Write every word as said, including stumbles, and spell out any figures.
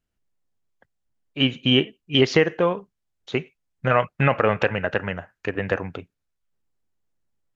Y, y, y es cierto, sí. No, no, no, perdón, termina, termina, que te interrumpí.